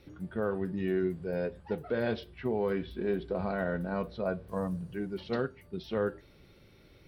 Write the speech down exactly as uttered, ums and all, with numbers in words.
concur with you that the best choice is to hire an outside firm to do the search. The search